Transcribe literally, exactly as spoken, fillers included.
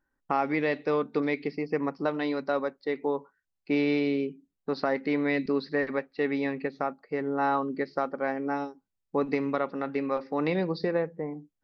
हावी रहते हो, तुम्हें किसी से मतलब नहीं होता बच्चे को कि सोसाइटी में दूसरे बच्चे भी हैं, उनके साथ खेलना, उनके साथ रहना। वो दिन भर अपना दिन भर फोन ही में घुसे रहते हैं।